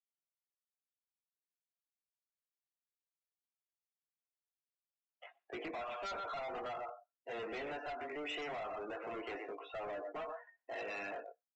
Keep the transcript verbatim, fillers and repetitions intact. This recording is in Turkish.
Peki başka kanalda da e, benim mesela bildiğim şey vardı, lafını kestim kusura bakma. E,